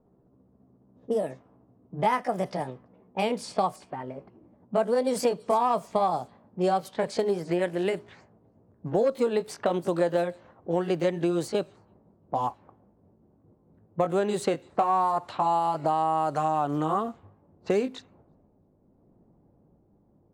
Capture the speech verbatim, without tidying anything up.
Ear, back of the tongue and soft palate. But when you say pa, fa, the obstruction is near the lips. Both your lips come together, only then do you say pa. But when you say ta, tha, da, dha, na, say it.